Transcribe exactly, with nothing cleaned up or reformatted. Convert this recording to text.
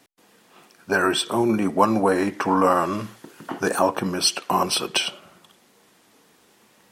"There is only one way to learn," the alchemist answered.